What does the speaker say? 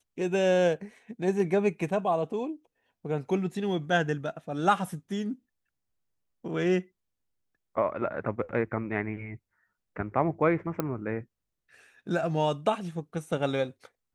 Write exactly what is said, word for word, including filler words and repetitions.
كده نزل جاب الكتاب على طول، وكان كله طين ومتبهدل بقى، فلحس الطين وايه. اه لا طب آه، كان يعني كان طعمه كويس مثلا ولا ايه؟ لا ما وضحش في القصه، خلي بالك.